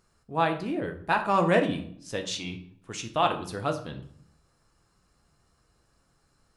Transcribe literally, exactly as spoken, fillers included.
"Why, dear, back already," said she, for she thought it was her husband.